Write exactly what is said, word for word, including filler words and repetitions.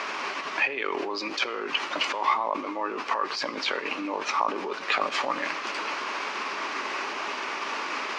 Hale was interred at Valhalla Memorial Park Cemetery in North Hollywood, California.